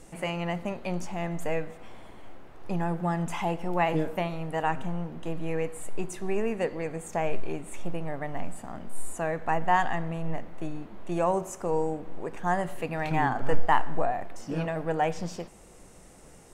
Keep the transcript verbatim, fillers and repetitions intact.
And I think in terms of, you know, one takeaway yeah. theme that I can give you, it's it's really that real estate is hitting a renaissance. So by that I mean that the the old school, we're kind of figuring Coming out back. that that worked. Yeah. You know, relationships